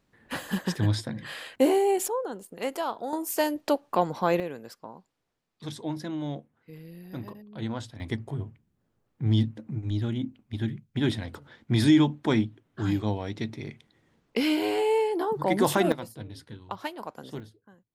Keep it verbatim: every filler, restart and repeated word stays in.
してましたね。えー、そうなんですね。え、じゃあ温泉とかも入れるんですか？そうです。温泉もへなんかありえ。ましたね。結構よ。み、緑、緑、緑じゃないか。うん。水色っぽいおはい。湯が沸いてて、えー、なんか面僕結局入んなかったん白いですね。あ、ですけど、入んなかったんですね。そうです。はい。